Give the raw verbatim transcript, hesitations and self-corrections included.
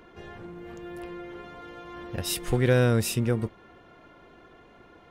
야, 시폭이랑 신경도